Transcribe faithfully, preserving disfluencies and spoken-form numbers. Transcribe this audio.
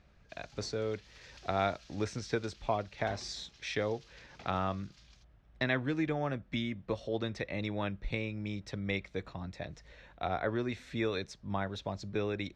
episode uh, listens to this podcast show. Um, and I really don't want to be beholden to anyone paying me to make the content. Uh, I really feel it's my responsibility